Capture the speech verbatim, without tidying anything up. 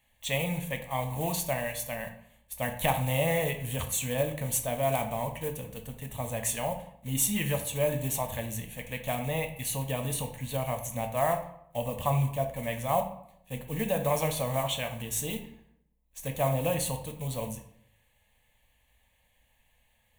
chain. Fait qu'en gros, c'est un, c'est un, c'est un carnet virtuel, comme si tu avais à la banque, tu as toutes tes transactions. Mais ici, il est virtuel et décentralisé. Fait que le carnet est sauvegardé sur plusieurs ordinateurs. On va prendre nous quatre comme exemple. Fait qu'au lieu d'être dans un serveur chez R B C, ce carnet-là est sur tous nos ordis.